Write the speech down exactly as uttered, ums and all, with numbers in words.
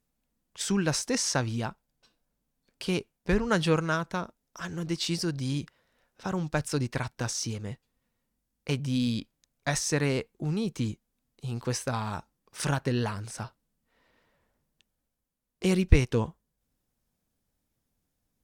sulla stessa via che per una giornata hanno deciso di fare un pezzo di tratta assieme e di essere uniti in questa fratellanza. E ripeto,